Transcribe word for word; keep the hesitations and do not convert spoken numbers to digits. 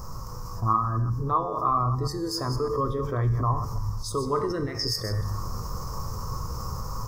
Uh, now uh, this is a sample project right now. So what is the next step?